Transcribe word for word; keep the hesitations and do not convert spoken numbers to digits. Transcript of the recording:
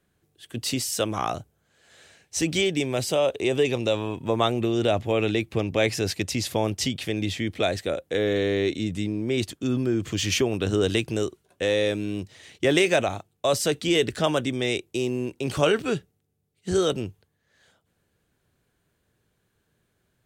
skulle tisse så meget. Så giver de mig så, jeg ved ikke om der var hvor mange derude, der har prøvet at ligge på en brix og skal tisse foran ti kvindelige sygeplejersker øh, i din mest ydmyge position, der hedder ligge ned. Øh, jeg ligger der, og så giver det, kommer de med en, en kolbe, hedder den.